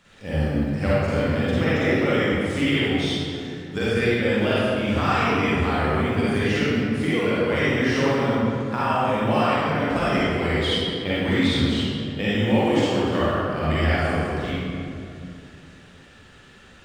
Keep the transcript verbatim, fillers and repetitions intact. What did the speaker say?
and help them. And if anybody feels that they've been left behind in hiring, that they shouldn't feel that way, you're showing them how and why. There are plenty of ways and reasons, and you always work hard on behalf of the team.